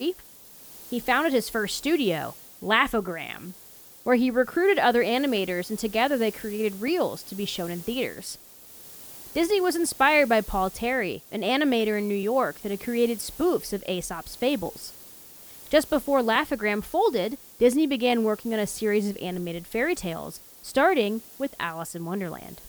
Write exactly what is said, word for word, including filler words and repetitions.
he founded his first studio, Laugh-O-Gram, where he recruited other animators and together they created reels to be shown in theaters. Disney was inspired by Paul Terry, an animator in New York that had created spoofs of Aesop's fables. Just before Laugh-O-Gram folded, Disney began working on a series of animated fairy tales, starting with Alice in Wonderland.